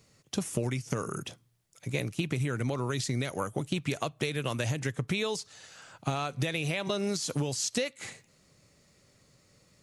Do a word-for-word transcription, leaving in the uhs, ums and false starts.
to forty-third. Again, keep it here to Motor Racing Network. We'll keep you updated on the Hendrick appeals. Uh, Denny Hamlin's will stick.